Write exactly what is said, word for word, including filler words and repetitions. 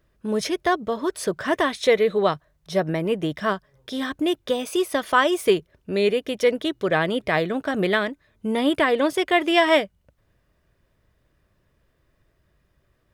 मुझे तब बहुत सुखद आश्चर्य हुआ जब मैंने देखा कि आपने कैसी सफाई से मेरे किचन की पुरानी टाइलों का मिलान नई टाइलों से कर दिया है।